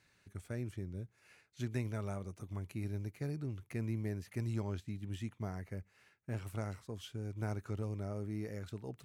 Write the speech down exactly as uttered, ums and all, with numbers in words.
fijn vinden. Dus ik denk, nou laten we dat ook maar een keer in de kerk doen. Ik ken die mensen, ik ken die jongens die de muziek maken. En gevraagd of ze na de corona weer ergens willen optreden.